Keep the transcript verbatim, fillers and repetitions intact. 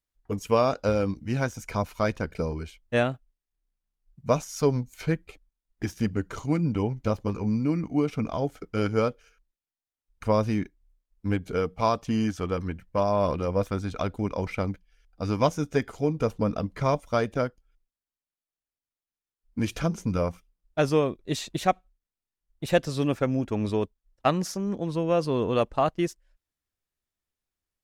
Und zwar, ähm, wie heißt es? Karfreitag, glaube ich. Ja. Was zum Fick ist die Begründung, dass man um null Uhr schon aufhört, äh, quasi mit äh, Partys oder mit Bar oder was weiß ich, Alkoholausschank. Also was ist der Grund, dass man am Karfreitag nicht tanzen darf? Also ich, ich hab, ich hätte so eine Vermutung, so Tanzen und sowas oder, oder Partys.